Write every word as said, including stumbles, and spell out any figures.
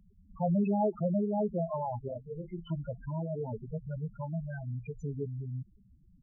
เขาไม่ไล่เขาไม่ไล่แกออกหรอกเขาก็ทำกับข้าวอร่อยที่เขาทำให้เขามานานก็จะเย็น